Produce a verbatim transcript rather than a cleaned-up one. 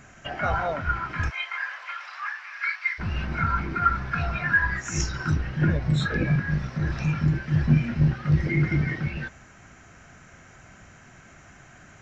Kamu.